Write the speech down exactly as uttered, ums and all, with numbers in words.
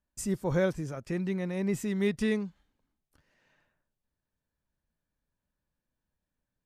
C four Health is attending an N E C meeting.